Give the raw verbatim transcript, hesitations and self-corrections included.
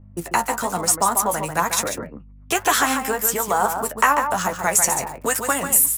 with ethical and responsible manufacturing. Get the high-end goods you'll love without the high price tag with Quince.